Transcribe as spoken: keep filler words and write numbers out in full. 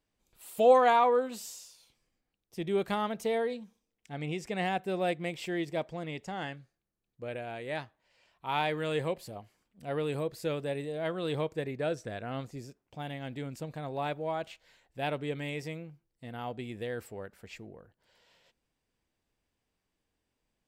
four hours to do a commentary. I mean, he's going to have to like make sure he's got plenty of time. But uh, yeah, I really hope so. I really hope so that he, I really hope that he does that. I don't know if he's planning on doing some kind of live watch. That'll be amazing, and I'll be there for it for sure.